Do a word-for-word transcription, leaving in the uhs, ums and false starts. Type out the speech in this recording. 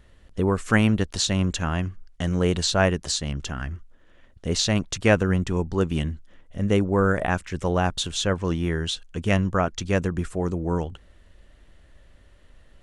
They were framed at the same time and laid aside at the same time. They sank together into oblivion, and they were, after the lapse of several years, again brought together before the world.